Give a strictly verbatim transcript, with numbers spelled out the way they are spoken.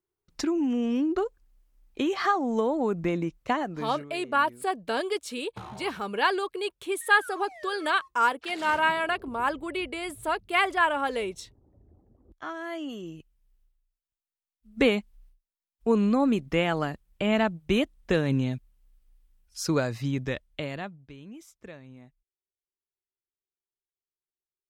outro mundo e ralou o delicado हम एहि बात सँ दंग छी जे हमरा लोकनिक खिस्सा सभक तुलना आर के नारायणक मालगुडी डेज सँ कएल जा रहल अछि। Ai. B. O nome dela era Betânia. Sua vida era bem estranha.